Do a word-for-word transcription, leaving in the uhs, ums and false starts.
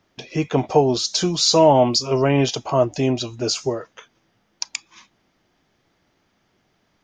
He composed two psalms arranged upon themes of this work.